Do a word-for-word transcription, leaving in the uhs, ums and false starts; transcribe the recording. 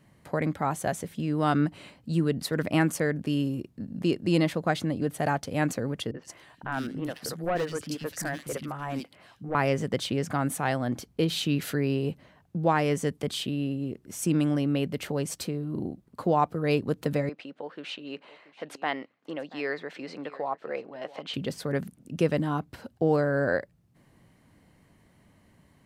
reporting process if you um you would sort of answered the the the initial question that you had set out to answer, which is um you know sort of what is Latifah's current state of mind? Why is it that she has gone silent? Is she free? Why is it that she seemingly made the choice to cooperate with the very people who she had spent, you know, years refusing to cooperate with? Had she just sort of given up? Or